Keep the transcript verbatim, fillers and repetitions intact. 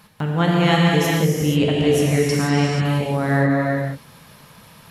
On one hand, this could be a busier time for